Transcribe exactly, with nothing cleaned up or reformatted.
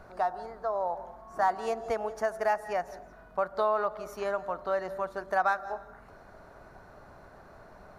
Cabildo saliente, muchas gracias por todo lo que hicieron, por todo el esfuerzo, el trabajo.